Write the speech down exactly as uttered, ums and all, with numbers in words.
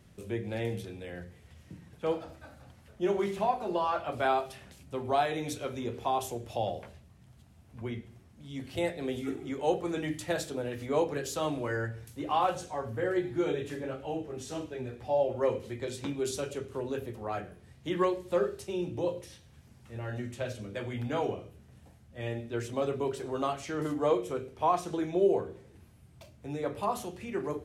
big names in there. So, you know, we talk a lot about the writings of the Apostle Paul. We, you can't, I mean, you, you open the New Testament, and if you open it somewhere, the odds are very good that you're going to open something that Paul wrote, because he was such a prolific writer. He wrote thirteen books in our New Testament that we know of. And there's some other books that we're not sure who wrote, so it's possibly more. And the Apostle Peter wrote